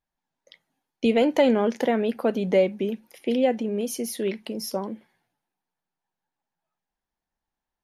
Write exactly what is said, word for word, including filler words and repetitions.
Diventa inoltre amico di Debbie, figlia di missus Wilkinson.